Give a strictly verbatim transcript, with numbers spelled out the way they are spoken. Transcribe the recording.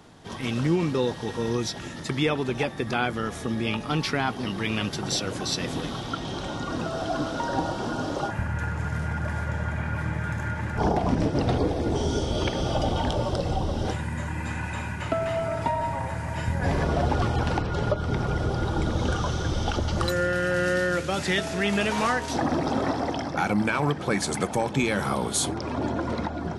A new umbilical hose to be able to get the diver from being untrapped and bring them to the surface safely. We're about to hit three minute mark. Adam now replaces the faulty air hose.